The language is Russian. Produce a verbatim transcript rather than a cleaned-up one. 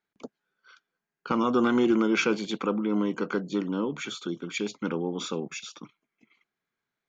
Канада намерена решать эти проблемы и как отдельное общество, и как часть мирового сообщества.